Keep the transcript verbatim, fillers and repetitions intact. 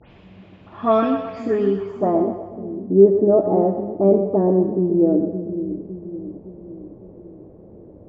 Han Sri-sen, Yusno F. and Tan Bi-yeon.